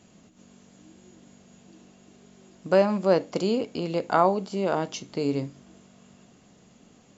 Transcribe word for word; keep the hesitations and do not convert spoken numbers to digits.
бмв три или audi a четыре